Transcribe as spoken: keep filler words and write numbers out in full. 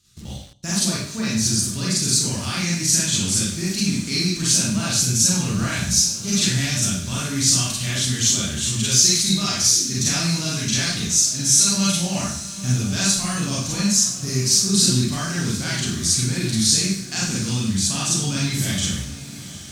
That's why Quince is the place to score high-end essentials at fifty to eighty percent less than similar brands. Get your hands on buttery soft cashmere sweaters from just sixty bucks, Italian leather jackets, and so much more. And the best part about Quince, they exclusively partner with factories committed to safe, ethical, and responsible manufacturing.